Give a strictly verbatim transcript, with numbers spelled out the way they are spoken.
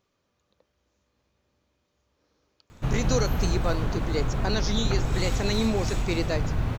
Придурок ты ебанутый, блядь. Она же не ест, блядь, она не может передать.